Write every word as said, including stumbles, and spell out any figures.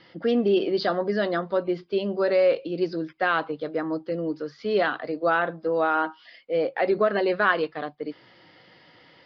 Quindi diciamo bisogna un po' distinguere i risultati che abbiamo ottenuto sia riguardo, a, eh, riguardo alle varie caratteristiche